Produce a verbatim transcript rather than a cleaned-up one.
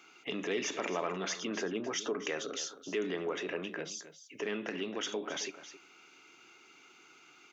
Entre ells parlaven unes quinze llengües turqueses, deu llengües iràniques i trenta llengües caucàsiques.